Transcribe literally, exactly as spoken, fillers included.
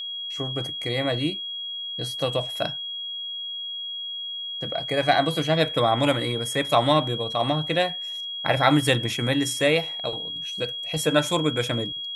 شوربة الكريمة دي يا اسطى تحفة. تبقى كده فعلا، بص مش عارف هي بتبقى معمولة من ايه، بس هي طعمها بيبقى طعمها كده، عارف عامل زي البشاميل السايح، او تحس انها شوربة بشاميل.